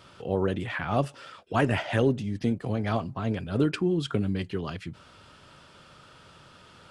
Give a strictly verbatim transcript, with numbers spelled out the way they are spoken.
already have, why the hell do you think going out and buying another tool is going to make your life